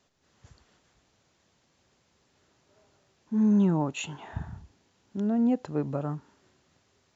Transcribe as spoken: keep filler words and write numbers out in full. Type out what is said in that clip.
не очень но нет выбора